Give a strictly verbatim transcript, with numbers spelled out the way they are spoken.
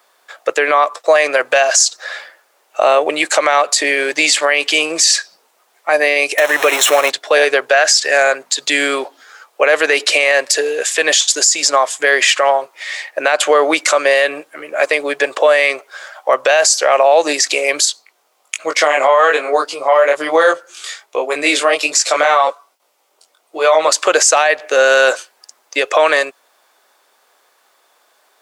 but they're not playing their best. Uh, when you come out to these rankings, I think everybody's wanting to play their best and to do whatever they can to finish the season off very strong. And that's where we come in. I mean, I think we've been playing our best throughout all these games. We're trying hard and working hard everywhere. But when these rankings come out, we almost put aside the the opponent